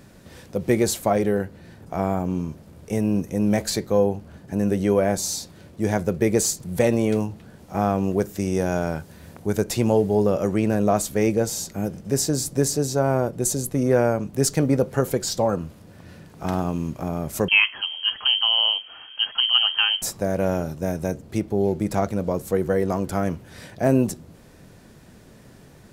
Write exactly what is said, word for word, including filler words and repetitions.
the biggest fighter um, in, in Mexico and in the U S. You have the biggest venue um, with the uh, with the T-Mobile uh, Arena in Las Vegas. Uh, this is this is uh, this is the uh, this can be the perfect storm um, uh, for that uh, that that people will be talking about for a very long time. And